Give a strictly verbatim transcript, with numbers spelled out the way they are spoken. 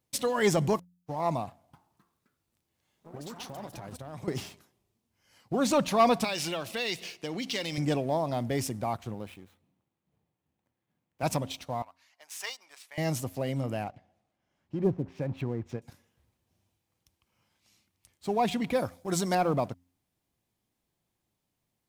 story is a book of trauma. Well, we're traumatized, aren't we? We're so traumatized in our faith that we can't even get along on basic doctrinal issues. That's how much trauma. And Satan just fans the flame of that. He just accentuates it. So why should we care? What does it matter about the